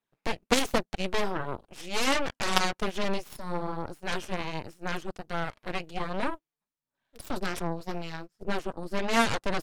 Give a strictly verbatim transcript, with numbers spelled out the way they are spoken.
písať príbehov žien a tie ženy sú z, naše, z nášho teda regiónu, sú z nášho územia, z nášho územia a teraz